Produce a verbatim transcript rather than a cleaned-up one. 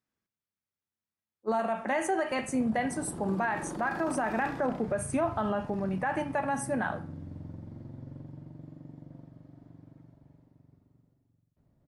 La represa d'aquests intensos combats va causar gran preocupació en la comunitat internacional.